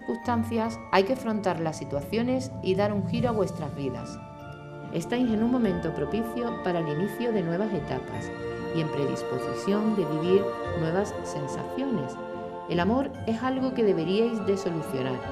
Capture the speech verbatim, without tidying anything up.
circunstancias, hay que afrontar las situaciones y dar un giro a vuestras vidas. Estáis en un momento propicio para el inicio de nuevas etapas y en predisposición de vivir nuevas sensaciones. El amor es algo que deberíais de solucionar